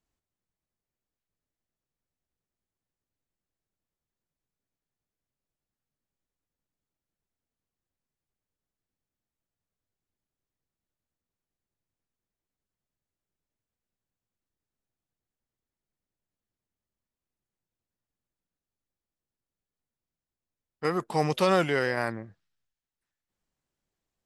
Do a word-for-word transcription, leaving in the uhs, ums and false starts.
Ve bir komutan ölüyor yani.